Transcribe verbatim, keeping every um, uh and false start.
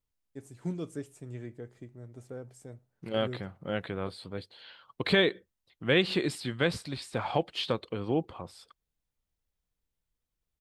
Jetzt nicht hundertsechzehn-jähriger Krieg nennen, das wäre ein bisschen Ja, blöd. okay, ja, okay, da hast du recht. Okay, welche ist die westlichste Hauptstadt Europas?